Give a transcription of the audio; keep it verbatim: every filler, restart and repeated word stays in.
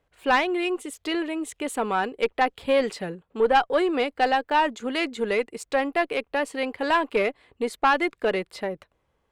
Flying rings still rings के समान एकटा खेल छल मुदा ओहिमे कलाकार झुलैत झुलैत स्टंटक एकटा शृंखलाकेँ निष्पादित करैत छथि।